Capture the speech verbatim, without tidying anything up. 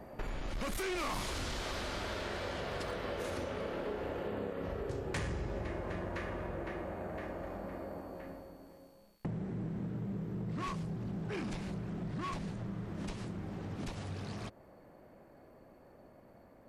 Athena!